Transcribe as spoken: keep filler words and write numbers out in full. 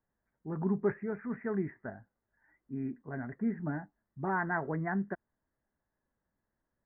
L'agrupació socialista i l'anarquisme va anar guanyant terreny.